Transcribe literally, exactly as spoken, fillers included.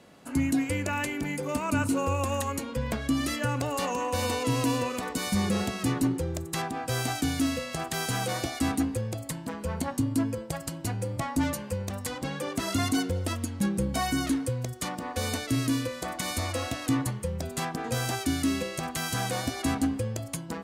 Mi vida y mi corazón, mi amor.